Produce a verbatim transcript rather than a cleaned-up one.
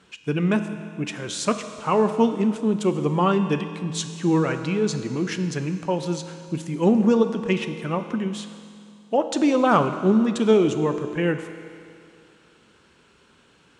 that a method which has such powerful influence over the mind that it can secure ideas and emotions and impulses which the own will of the patient cannot produce, ought to be allowed only to those who are prepared for it.